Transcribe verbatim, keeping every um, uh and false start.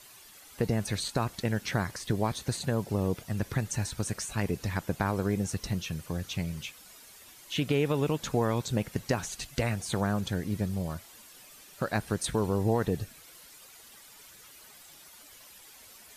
The dancer stopped in her tracks to watch the snow globe, and the princess was excited to have the ballerina's attention for a change. She gave a little twirl to make the dust dance around her even more. Her efforts were rewarded.